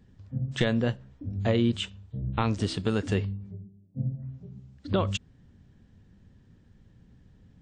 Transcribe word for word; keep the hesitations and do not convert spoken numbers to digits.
gender, age and disability. It's not